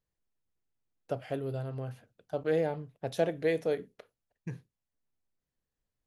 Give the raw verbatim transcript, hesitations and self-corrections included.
طب حلو ده، انا موافق. طب ايه يا عم، هتشارك بايه طيب؟